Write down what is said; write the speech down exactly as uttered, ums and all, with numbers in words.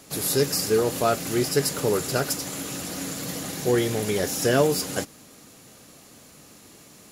to six zero five three six color text, or email me at sales at